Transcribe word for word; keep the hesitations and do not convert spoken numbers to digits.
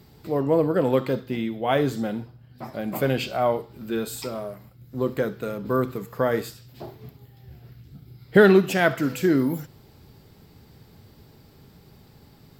Lord willing, we're going to look at the wise men and finish out this uh, look at the birth of Christ. Here in Luke chapter two,